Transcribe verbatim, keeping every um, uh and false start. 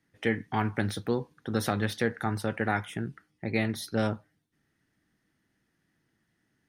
objected on principle to the suggested concerted action against the